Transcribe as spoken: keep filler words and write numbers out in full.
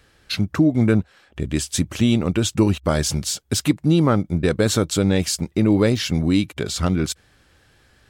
Tugenden, der Disziplin und des Durchbeißens. Es gibt niemanden, der besser zur nächsten Innovation Week des Handels